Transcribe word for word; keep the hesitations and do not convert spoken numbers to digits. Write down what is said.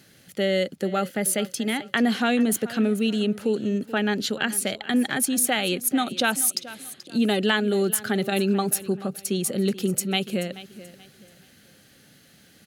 the, the welfare safety net, and a home has become a really important financial asset. And as you say, it's not just, you know, landlords kind of owning multiple properties and looking to make a